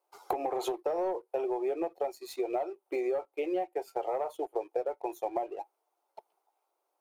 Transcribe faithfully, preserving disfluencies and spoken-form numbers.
Como resultado, el gobierno transicional pidió a Kenia que cerrara su frontera con Somalia.